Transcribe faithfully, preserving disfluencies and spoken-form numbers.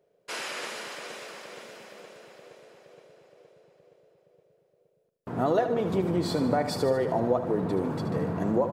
Now let me give you some backstory on what we're doing today and what